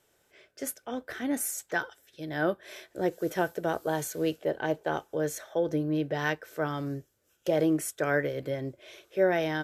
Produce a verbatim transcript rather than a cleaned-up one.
just all kind of stuff, you know, like we talked about last week that I thought was holding me back from getting started. And here I am